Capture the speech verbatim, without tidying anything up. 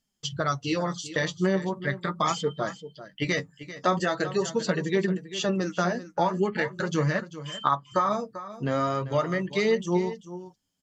करा के और उस टेस्ट में वो ट्रैक्टर पास होता है, ठीक है, तब जाकर के उसको सर्टिफिकेशन मिलता है और वो ट्रैक्टर जो है आपका गवर्नमेंट के जो